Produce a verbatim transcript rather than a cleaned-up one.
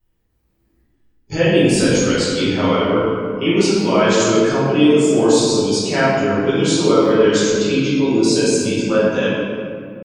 Pending such rescue, however, he was obliged to accompany the forces of his captor whithersoever their strategical necessities led them.